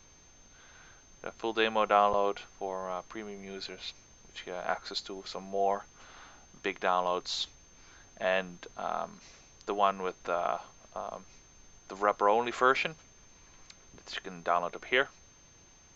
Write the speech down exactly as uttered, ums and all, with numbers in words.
A full demo download for uh, premium users, which you get access to some more big downloads, and um, the one with uh, um, the wrapper only version that you can download up here.